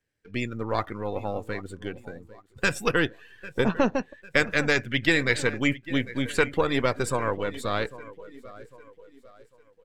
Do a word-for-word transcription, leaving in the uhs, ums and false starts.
being in the Rock and Roll Hall of Fame is a good thing. That's Larry. And, and, and at the beginning they said, we've, we've, we've said plenty about this on our website.